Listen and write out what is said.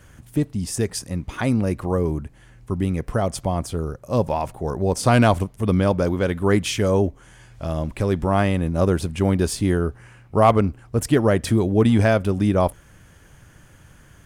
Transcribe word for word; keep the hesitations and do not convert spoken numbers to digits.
fifty-six and Pine Lake Road for being a proud sponsor of Off Court. Well, it's time now for the mailbag. We've had a great show. Um, Kelly Bryan and others have joined us here. Robin, let's get right to it. What do you have to lead off?